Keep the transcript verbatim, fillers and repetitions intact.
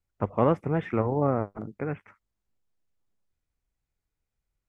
طب خلاص، ماشي لو هو كده قشطة.